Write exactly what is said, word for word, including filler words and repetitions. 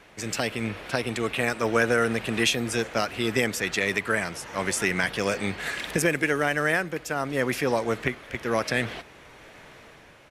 And taking take into account the weather and the conditions, but here the M C G, the ground's obviously immaculate, and there's been a bit of rain around, but um, yeah, we feel like we've picked, picked the right team.